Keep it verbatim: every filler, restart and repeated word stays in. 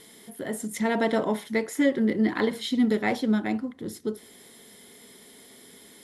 als Sozialarbeiter oft wechselt und in alle verschiedenen Bereiche mal reinguckt, es wird